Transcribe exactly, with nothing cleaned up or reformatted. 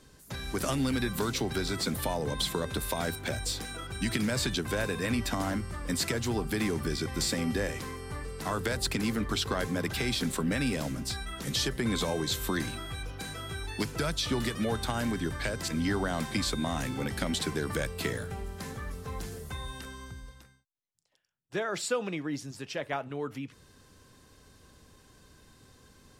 With unlimited virtual visits and follow-ups for up to five pets, you can message a vet at any time and schedule a video visit the same day. Our vets can even prescribe medication for many ailments, and shipping is always free. With Dutch, you'll get more time with your pets and year-round peace of mind when it comes to their vet care. There are so many reasons to check out NordVPN.